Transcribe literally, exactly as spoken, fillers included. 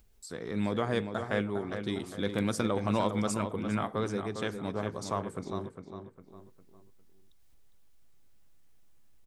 الموضوع هيبقى حلو ولطيف، لكن مثلا لو هنقف مثلا كلنا او حاجه زي كده، شايف الموضوع هيبقى صعب في الاول.